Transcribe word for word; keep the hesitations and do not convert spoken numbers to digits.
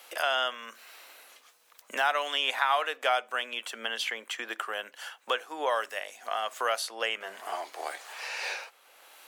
um, not only how did God bring you to ministering to the Karen, but who are they uh, for us laymen? Oh, boy.